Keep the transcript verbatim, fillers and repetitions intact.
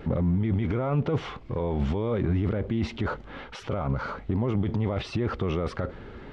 мигрантов в европейских странах. И, может быть, не во всех тоже, а как